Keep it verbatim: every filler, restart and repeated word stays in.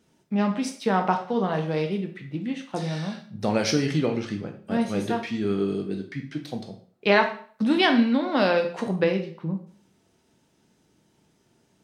Mais en plus, tu as un parcours dans la joaillerie depuis le début, je crois bien, non ? Dans la joaillerie, l'horlogerie, ouais. ouais, ouais, ouais depuis, euh, bah, depuis plus de trente ans. Et alors, d'où vient le nom euh, Courbet, du coup ?